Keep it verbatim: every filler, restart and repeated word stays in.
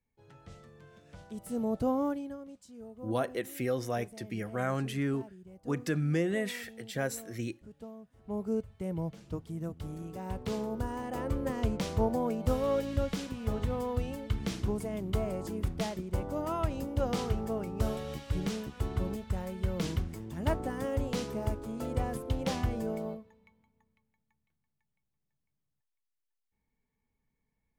What it feels like to be around you would diminish just the